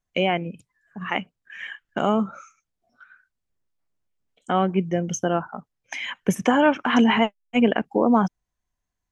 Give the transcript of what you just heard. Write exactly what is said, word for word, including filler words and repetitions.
يعني حاجة. اه. اه جدا بصراحة. بس تعرف احلى حاجة الاكوا مع